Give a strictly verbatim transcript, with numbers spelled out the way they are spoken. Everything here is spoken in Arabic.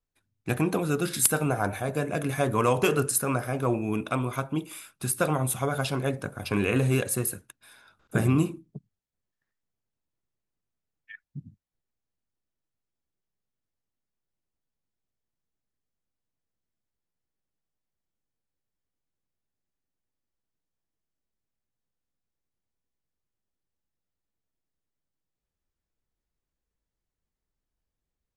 لكن انت ما تقدرش تستغنى عن حاجه لاجل حاجه، ولو تقدر تستغنى عن حاجه والامر حتمي، تستغنى عن صحابك عشان عيلتك، عشان العيله هي اساسك. فاهمني؟